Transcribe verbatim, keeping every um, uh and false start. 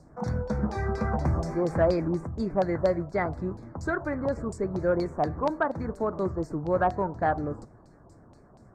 Rosa Ellis, hija de Daddy Yankee, sorprendió a sus seguidores al compartir fotos de su boda con Carlos.